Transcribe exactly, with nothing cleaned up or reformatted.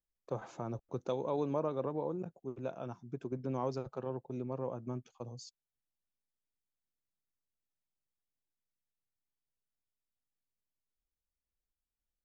تحفة. أنا كنت أو- أول مرة أجربه أقول لك، ولا أنا حبيته جدا وعاوز أكرره كل مرة وأدمنته خلاص.